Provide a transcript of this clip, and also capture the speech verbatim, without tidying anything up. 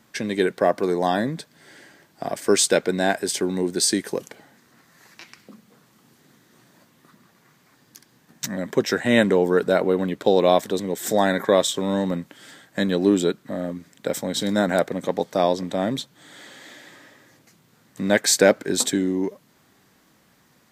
to get it properly lined. Uh, first step in that is to remove the C-clip. And put your hand over it, that way when you pull it off it doesn't go flying across the room and, and you lose it. Um, definitely seen that happen a couple thousand times. Next step is to